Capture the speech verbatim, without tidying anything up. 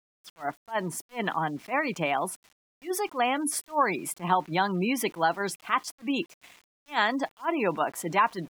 For a fun spin on fairy tales, Musicland Stories to help young music lovers catch the beat, and audiobooks adapted